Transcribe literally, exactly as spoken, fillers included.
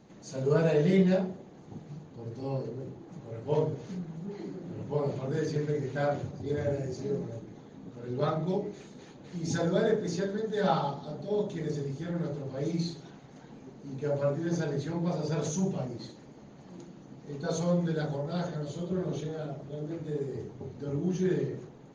saludar a Elena, por todo, corresponde, corresponde, aparte de siempre que estar bien agradecido por el banco, y saludar especialmente a, a todos quienes eligieron nuestro país y que a partir de esa elección pasa a ser su país. Estas son de las jornadas que a nosotros nos llenan realmente de, de orgullo y de,